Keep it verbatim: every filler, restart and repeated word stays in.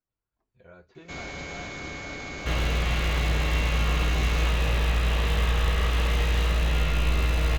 There are two